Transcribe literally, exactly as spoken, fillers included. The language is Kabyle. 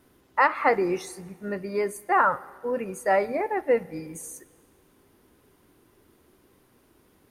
Aḥric seg tmedyazt-a ur yesɛi ara bab-is.